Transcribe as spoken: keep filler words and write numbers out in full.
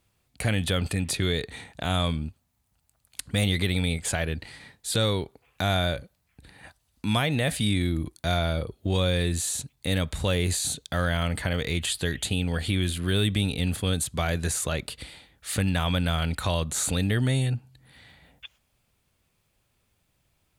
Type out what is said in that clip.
kind of jumped into it. Um, man, you're getting me excited. So, uh, my nephew, uh, was in a place around kind of age thirteen where he was really being influenced by this like phenomenon called Slender Man.